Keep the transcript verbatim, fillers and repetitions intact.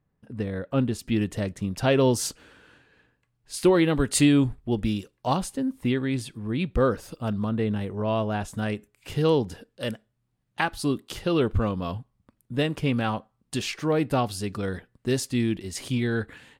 their undisputed tag team titles. Story number two will be Austin Theory's rebirth on Monday Night Raw last night. Killed an absolute killer promo. Then came out, destroyed Dolph Ziggler. This dude is here,